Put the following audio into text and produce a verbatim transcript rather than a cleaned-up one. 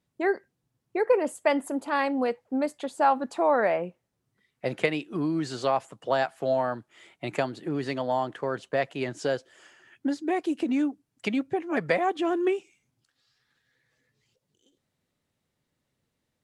You're you're gonna spend some time with Mister Salvatore. And Kenny oozes off the platform and comes oozing along towards Becky and says, "Miss Becky, can you can you pin my badge on me?"